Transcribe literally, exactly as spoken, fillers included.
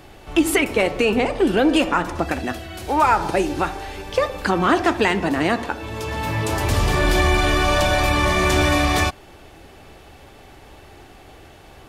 इसे कहते हैं रंगे हाथ पकड़ना। वाह भाई वाह, क्या कमाल का प्लान बनाया था।